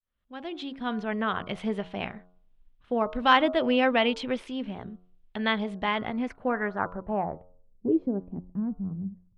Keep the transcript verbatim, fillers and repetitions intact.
Whether G comes or not is his affair. For, provided that we are ready to receive him, and that his bed and his quarters are prepared, we shall have kept our promise.